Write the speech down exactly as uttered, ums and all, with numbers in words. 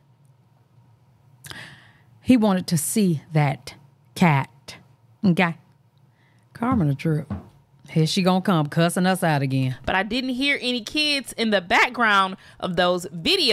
He wanted to see that cat. Okay. Carmen Drew. Here she gonna come cussing us out again. But I didn't hear any kids in the background of those videos.